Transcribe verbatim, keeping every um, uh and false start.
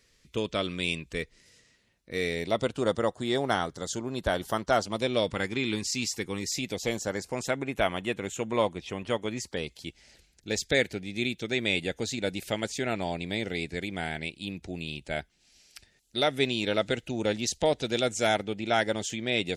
totalmente. Eh, l'apertura però qui è un'altra. Sull'Unità, il fantasma dell'opera, Grillo insiste con il sito senza responsabilità, ma dietro il suo blog c'è un gioco di specchi. L'esperto di diritto dei media, così la diffamazione anonima in rete rimane impunita. L'Avvenire, l'apertura, gli spot dell'azzardo dilagano sui media,